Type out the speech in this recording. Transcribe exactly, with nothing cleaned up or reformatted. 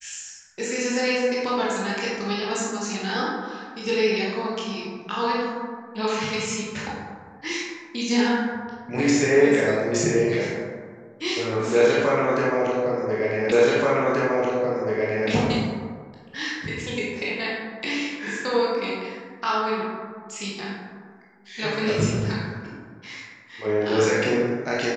Es que yo sería ese tipo de persona que tú me llamas emocionado y yo le diría como que, ah, bueno, lo felicito y ya, Muy seca, muy seca. Bueno, le hace para no llamarla cuando me gane, le hace para no llamarla cuando me gane algo. es literal. Es como que, ah, bueno, sí, ya, lo felicito. Bueno, entonces, ¿a quién, a quién